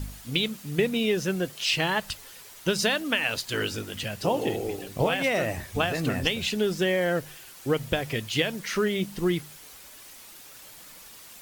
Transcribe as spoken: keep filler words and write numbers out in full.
Mimi is in the chat. The Zen Master is in the chat. Told you. Oh, Blaster, oh yeah. Blaster Nation is there. Rebecca Gentry, three